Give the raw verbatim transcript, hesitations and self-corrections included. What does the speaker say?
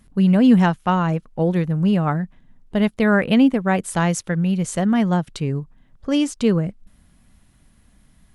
We know you have five, older than we are, but if there are any the right size for me to send my love to, please do it.